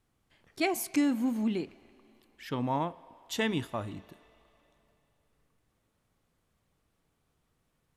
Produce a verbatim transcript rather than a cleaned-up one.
Qu'est-ce que vous voulez? شما چه می‌خواهید؟